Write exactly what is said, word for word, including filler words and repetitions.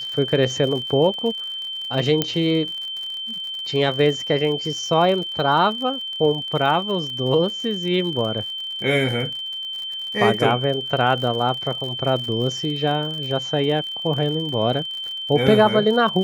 fui crescendo um pouco, a gente tinha vezes que a gente só entrava, comprava os doces e ia embora. Uhum. Pagava então. a entrada lá pra comprar doce e já, já saía correndo embora. Ou uhum. pegava ali na rua